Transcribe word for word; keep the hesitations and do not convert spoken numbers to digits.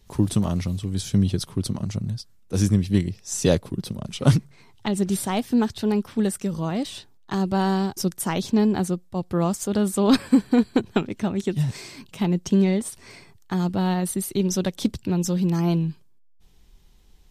cool zum Anschauen, so wie es für mich jetzt cool zum Anschauen ist. Das ist nämlich wirklich sehr cool zum Anschauen. Also die Seife macht schon ein cooles Geräusch, aber so Zeichnen, also Bob Ross oder so, da bekomme ich jetzt yeah. keine Tingles. Aber es ist eben so, da kippt man so hinein.